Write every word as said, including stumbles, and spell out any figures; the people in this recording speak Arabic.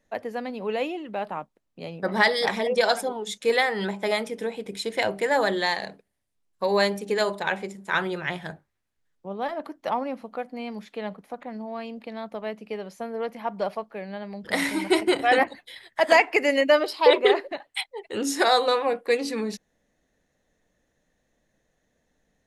وقت زمني قليل بتعب، يعني طب هل هل دي بحتاج. اصلا مشكلة ان محتاجة انت تروحي تكشفي او كده، ولا هو انت كده وبتعرفي تتعاملي معاها؟ والله انا كنت عمري ما فكرت ان هي مشكله، أنا كنت فاكره ان هو يمكن انا طبيعتي كده، بس انا دلوقتي هبدا افكر ان انا ممكن اكون محتاجه فعلا اتاكد ان ده مش حاجه. ان شاء الله ما تكونش مشكلة.